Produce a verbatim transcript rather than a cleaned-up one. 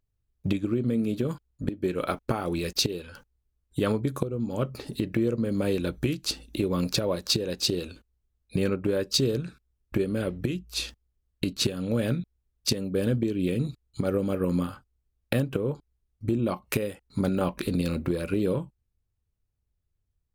Digri me ngico bibedo apar wi acel. Yamo bikodo mot I dwiro me mail abic I wang cawa acel acel. Nino dwe acel, dwe me abic, I ceng angwen, ceng bene biryeny maroma roma. Ento bilokke manok I nino dwe aryo